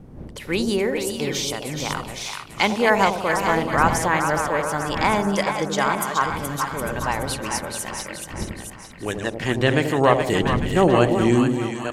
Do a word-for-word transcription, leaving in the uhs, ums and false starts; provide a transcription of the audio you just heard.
Three years is shutting down. N P R health correspondent Rob Stein reports on the end of the Johns Hopkins Coronavirus Resource Center. When the pandemic erupted, no one knew